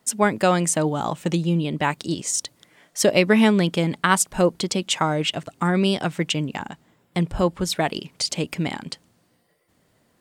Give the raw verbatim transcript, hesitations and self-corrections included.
weren't going so well for the Union back east. So Abraham Lincoln asked Pope to take charge of the Army of Virginia, and Pope was ready to take command.